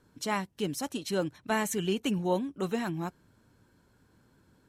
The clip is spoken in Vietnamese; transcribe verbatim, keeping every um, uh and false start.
tra, kiểm soát thị trường và xử lý tình huống đối với hàng hóa.